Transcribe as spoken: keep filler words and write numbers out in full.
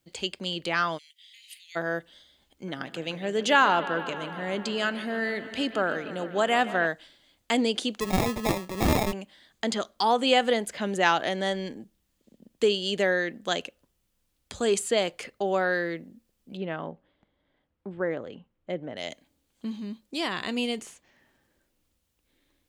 take me down for not giving her the job or giving her a D on her paper, you know, whatever. And they keep denying, denying, denying until all the evidence comes out, and then they either like play sick or, you know, rarely admit it. Mm-hmm. Yeah, I mean, it's